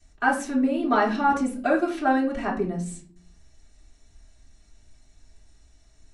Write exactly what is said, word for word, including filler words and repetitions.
As for me, my heart is overflowing with happiness.